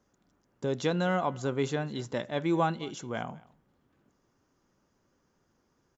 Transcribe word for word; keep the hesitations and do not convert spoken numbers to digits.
The general observation is that everyone aged well.